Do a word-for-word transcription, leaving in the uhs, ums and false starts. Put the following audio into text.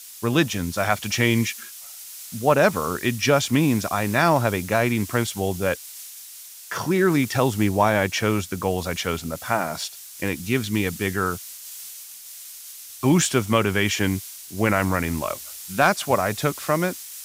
religions. I have to change whatever. It just means I now have a guiding principle that clearly tells me why I chose the goals I chose in the past. And it gives me a bigger boost of motivation when I'm running low. That's what I took from it.